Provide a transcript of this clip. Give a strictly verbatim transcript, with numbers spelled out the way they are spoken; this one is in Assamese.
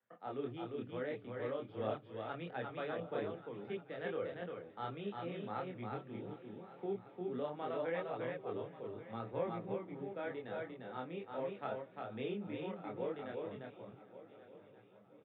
আলহী ঘৰে ঘৰত যোৱা আমি আপ্যায়ন কৰোঁ, ঠিক তেনেদৰে আমি এই মাঘ বিহুটো খুব উলহ মালহেৰে পালন কৰোঁ। মাঘৰ বিহুৰ উৰুকাৰ দিনা আমি অৰ্থাৎ মেইন বিহুৰ আগৰ দিনাখন